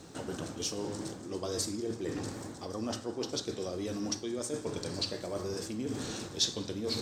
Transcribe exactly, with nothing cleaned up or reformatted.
Eso lo va a decidir el Pleno. Habrá unas propuestas que todavía no hemos podido hacer porque tenemos que acabar de definir ese contenido.